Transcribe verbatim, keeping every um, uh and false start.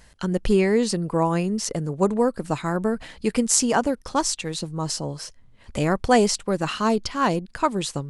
On the piers and groins and the woodwork of the harbor, you can see other clusters of mussels. They are placed where the high tide covers them.